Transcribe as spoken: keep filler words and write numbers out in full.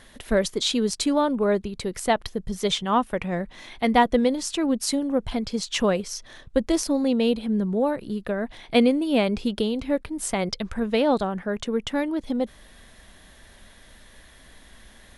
at first that she was too unworthy to accept the position offered her, and that the minister would soon repent his choice, but this only made him the more eager, and in the end he gained her consent and prevailed on her to return with him at